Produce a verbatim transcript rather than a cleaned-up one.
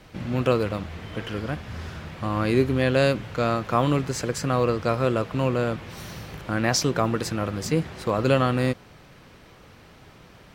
மூன்றாவது இடம் பெற்றிருக்கிறேன். இதுக்கு மேலே க காமன்வெல்த் செலெக்ஷன் ஆகிறதுக்காக லக்னோவில் நேஷ்னல் காம்படிஷன் நடந்துச்சு. ஸோ அதில் நான்